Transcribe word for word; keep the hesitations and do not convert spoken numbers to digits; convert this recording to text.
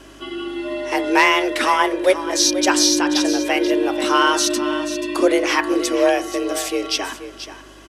Had mankind witnessed just such an event in the past? Could it happen to Earth in the future?